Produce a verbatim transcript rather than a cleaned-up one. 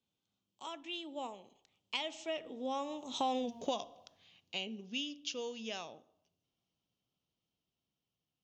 Audrey Wong, Alfred Wong Hong Kwok, and Wee Cho Yaw.